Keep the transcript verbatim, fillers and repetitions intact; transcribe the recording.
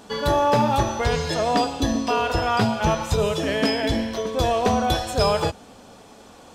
ก็เป็นโสดมารักอับสุดเองโทรจด